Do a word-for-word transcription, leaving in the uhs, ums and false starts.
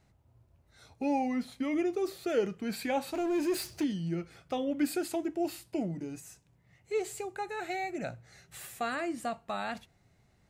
Oh, esse yoga não deu certo, esse ashram não existia, tá uma obsessão de posturas. Esse é o caga-regra, faz a parte...